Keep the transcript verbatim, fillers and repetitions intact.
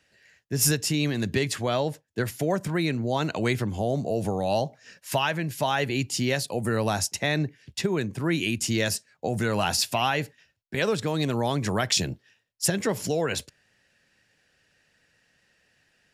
This is a team in the Big twelve. They're four, three, and one away from home overall. Five and five A T S over their last ten. Two and three A T S over their last five. Baylor's going in the wrong direction. Central Florida's